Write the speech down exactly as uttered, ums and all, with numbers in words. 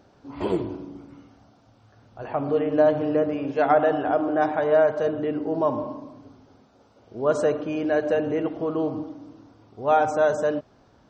الحمد لله الذي جعل الأمن حياة للأمم وسكينة للقلوب وأساسا